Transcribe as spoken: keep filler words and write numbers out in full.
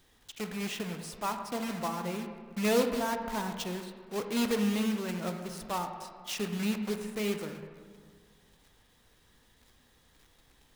distribution of spots on the body, no black patches, or even mingling of the spots should meet with favor.